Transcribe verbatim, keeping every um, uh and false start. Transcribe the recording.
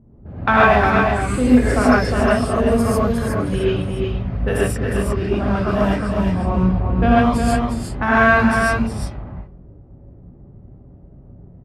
I am super excited I always wanted to be this will be my next one on films and